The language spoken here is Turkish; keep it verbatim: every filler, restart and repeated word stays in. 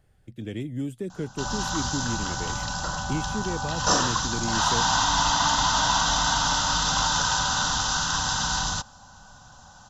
emeklileri yüzde kırk dokuz virgül yirmi beş, işçi ve bağkur emeklileri ise